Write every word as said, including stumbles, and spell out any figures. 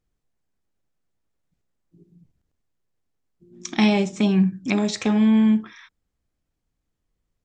É, sim, eu acho que é um.